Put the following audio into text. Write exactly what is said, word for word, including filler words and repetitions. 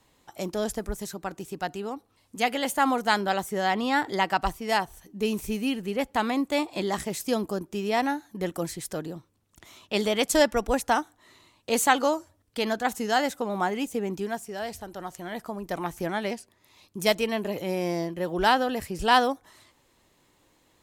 en todo este proceso participativo, ya que le estamos dando a la ciudadanía la capacidad de incidir directamente en la gestión cotidiana del consistorio. El derecho de propuesta es algo que en otras ciudades como Madrid y veintiuna ciudades, tanto nacionales como internacionales, ya tienen eh, regulado, legislado.